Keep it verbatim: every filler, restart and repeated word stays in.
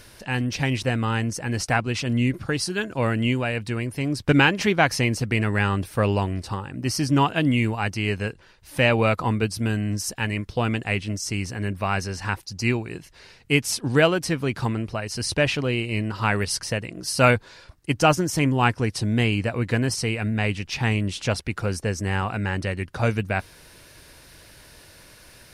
and change their minds and establish a new precedent or a new way of doing things. But mandatory vaccines have been around for a long time. This is not a new idea that Fair Work ombudsmen and employment agencies and advisors have to deal with. It's relatively commonplace, especially in high-risk settings. So it doesn't seem likely to me that we're going to see a major change just because there's now a mandated COVID vaccine.